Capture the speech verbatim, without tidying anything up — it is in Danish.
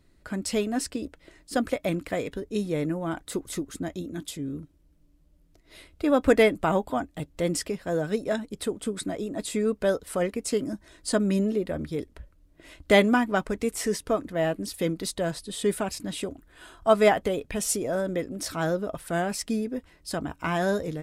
containerskib, som blev angrebet i januar to tusind og enogtyve. Det var på den baggrund, at danske rederier i to tusind og enogtyve bad Folketinget som mindeligt om hjælp. Danmark var på det tidspunkt verdens femte største søfartsnation, og hver dag passerede mellem tredive og fyrre skibe, som er ejet eller